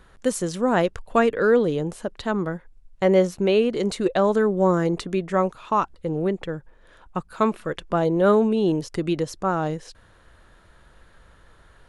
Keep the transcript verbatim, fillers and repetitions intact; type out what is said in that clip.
This is ripe quite early in September, and is made into elder wine to be drunk hot in winter, a comfort by no means to be despised.